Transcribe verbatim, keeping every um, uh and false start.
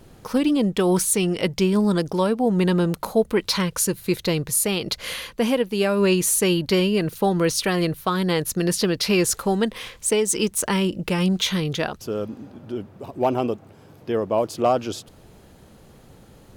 including endorsing a deal on a global minimum corporate tax of fifteen percent. The head of the O E C D and former Australian Finance Minister Matthias Cormann says it's a game changer. It's uh, the one hundred thereabouts largest